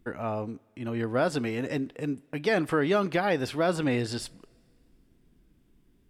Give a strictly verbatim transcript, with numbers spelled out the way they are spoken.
um, you know, your resume. And, and, and again, for a young guy, this resume is just